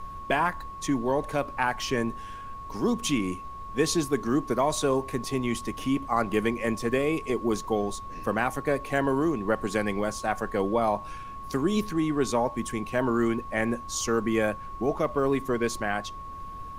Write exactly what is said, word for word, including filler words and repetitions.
back to World Cup action. Group G, this is the group that also continues to keep on giving. And today it was goals from Africa. Cameroon representing West Africa well. three three result between Cameroon and Serbia. Woke up early for this match.